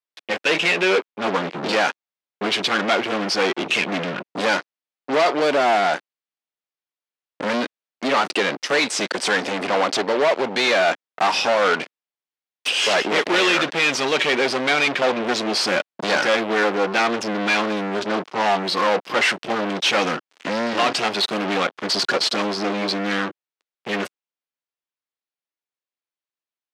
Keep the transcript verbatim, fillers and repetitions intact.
If they can't do it, nobody can do it. Yeah. We should turn it back to them and say, it can't be done. Yeah. What would, uh, I mean, you don't have to get into trade secrets or anything if you don't want to, but what would be a, a hard, like, it really there? depends on, look, hey, there's a mounting called invisible set, yeah. okay, where the diamonds in the mounting, there's no prongs, they're all pressure point on each other. Mm. A lot of times it's going to be like princess cut stones they'll use in there. And